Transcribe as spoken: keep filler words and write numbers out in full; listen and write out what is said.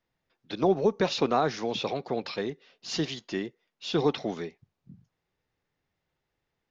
De nombreux personnages vont se rencontrer, s'éviter, se retrouver.